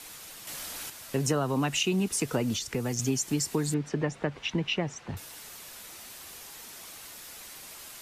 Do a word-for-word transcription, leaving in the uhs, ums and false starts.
В деловом общении психологическое воздействие используется достаточно часто.